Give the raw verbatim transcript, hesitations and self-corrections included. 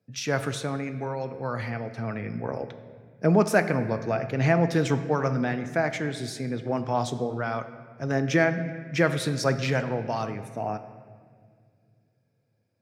Jeffersonian world or a Hamiltonian world. And what's that going to look like? And Hamilton's report on the manufacturers is seen as one possible route, and then Je- Jefferson's like general body of thought.